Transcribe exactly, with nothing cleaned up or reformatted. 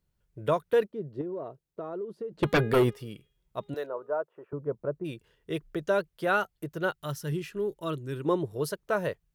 Doctor की जिह्वा तालू से चिपक गई थी। अपने नवजात शिशु के प्रति एक पिता क्या इतना असहिष्णु और निर्मम हो सकता है?